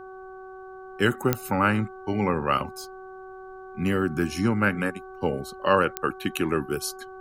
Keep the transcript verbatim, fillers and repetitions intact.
Aircraft flying polar routes near the geomagnetic poles are at particular risk.